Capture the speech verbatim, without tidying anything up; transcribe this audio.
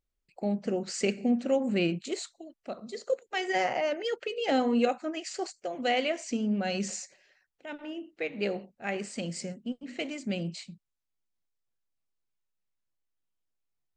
Ctrl C, Ctrl V. Desculpa, desculpa, mas é, é a minha opinião. E ó, que eu nem sou tão velha assim, mas para mim perdeu a essência, infelizmente.